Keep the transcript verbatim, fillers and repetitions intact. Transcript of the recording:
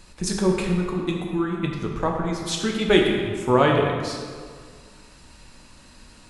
Physicochemical inquiry into the properties of streaky bacon and fried eggs.